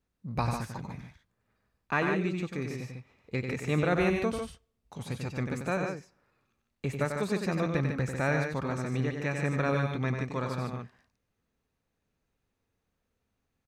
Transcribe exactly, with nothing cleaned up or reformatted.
vas a comer. Hay un dicho que dice, el que siembra vientos, cosecha tempestades. Estás cosechando tempestades por la semilla que has sembrado en tu mente y corazón.